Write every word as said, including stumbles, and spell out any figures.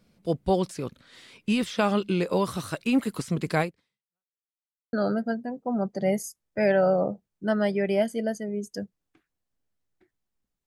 פרופורציות. אי אפשר לאורך החיים כקוסמטיקאית. No, me faltan como tres, pero la mayoría sí las he visto.